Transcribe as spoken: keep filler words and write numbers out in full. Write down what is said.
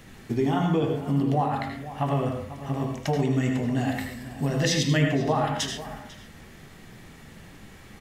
The amber and the black have a, have a fully maple neck, where this is maple backed.